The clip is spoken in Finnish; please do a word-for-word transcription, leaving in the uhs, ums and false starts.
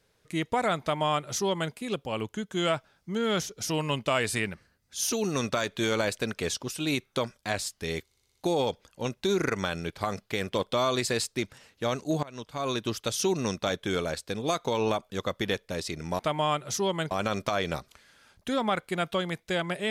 parantamaan Suomen kilpailukykyä myös sunnuntaisin. Sunnuntaityöläisten keskusliitto S T K on tyrmännyt hankkeen totaalisesti ja on uhannut hallitusta sunnuntaityöläisten lakolla, joka pidettäisiin ma- Suomen maanantaina. Työmarkkinatoimittajamme